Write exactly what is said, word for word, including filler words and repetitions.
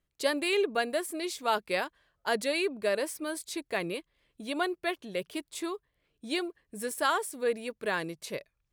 چندیل بنٛدس نِش واقع عجٲیب گرس منٛز چھِ کنہِ یِمن پٮ۪ٹھ لیٚکھِتھ چھُ یِم زٕ ساس ؤرۍ پرٛانہِ چھےٚ۔